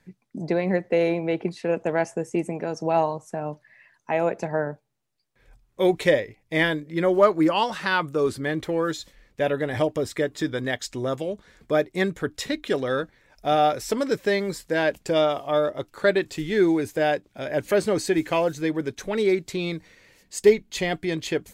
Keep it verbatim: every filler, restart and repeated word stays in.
doing her thing, making sure that the rest of the season goes well. So I owe it to her. Okay. And you know what? We all have those mentors that are going to help us get to the next level. But in particular, uh, some of the things that uh, are a credit to you is that uh, at Fresno City College, they were the twenty eighteen state championship